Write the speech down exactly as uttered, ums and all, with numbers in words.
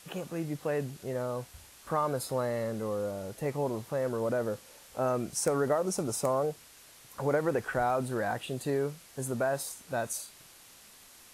I can't believe you played, you know, Promised Land or uh, Take Hold of the Flame or whatever. Um, so regardless of the song, whatever the crowd's reaction to is the best, that's